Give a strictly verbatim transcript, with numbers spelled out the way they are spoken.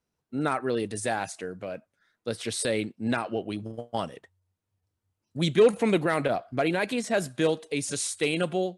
not really a disaster, but let's just say not what we wanted. We build from the ground up. Marinakis has built a sustainable